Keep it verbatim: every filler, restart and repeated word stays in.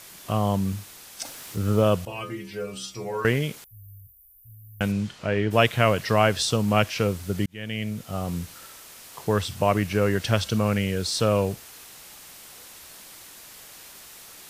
um, the Bobby Joe story. And I like how it drives so much of the beginning. Um, of course, Bobby Joe, your testimony is so